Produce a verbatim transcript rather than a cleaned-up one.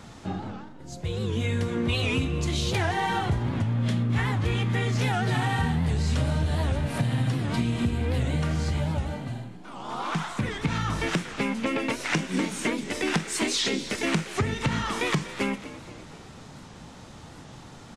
It's me you need to show. How deep is your love? Is your love? How deep is your love? Freak out! You freak, says she. Freak out!